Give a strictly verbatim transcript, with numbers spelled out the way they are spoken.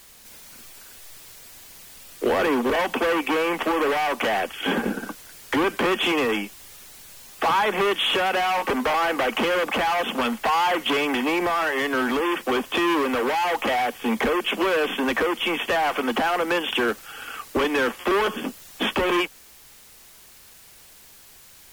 What a well-played game for the Wildcats. Good pitching. A five-hit shutout combined by Caleb Callis won five. James Niemeyer in relief with two. And the Wildcats and Coach Wiss and the coaching staff in the town of Minster win their fourth state